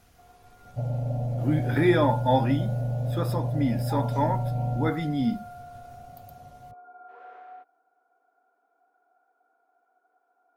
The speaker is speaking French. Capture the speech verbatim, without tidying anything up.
Rue Réan Henri, soixante mille cent trente Wavignies